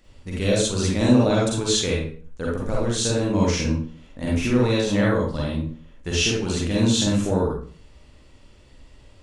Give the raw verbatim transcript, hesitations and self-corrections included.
The gas was again allowed to escape, their propellers set in motion, and purely as an aeroplane, the ship was again sent forward.